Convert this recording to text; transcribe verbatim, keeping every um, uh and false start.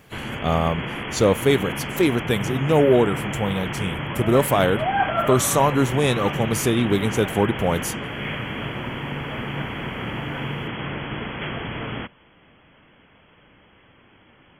Um, so favorites, favorite things in no order from twenty nineteen. Thibodeau fired. First Saunders win, Oklahoma City. Wiggins had forty points.